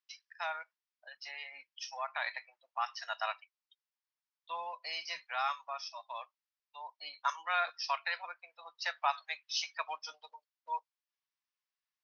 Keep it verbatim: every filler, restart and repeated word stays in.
শিক্ষার যে ছোঁয়াটা এটা কিন্তু পাচ্ছে না তারা ঠিক। তো এই যে গ্রাম বা শহর, তো এই আমরা সরকারি ভাবে কিন্তু হচ্ছে প্রাথমিক শিক্ষা পর্যন্ত কিন্তু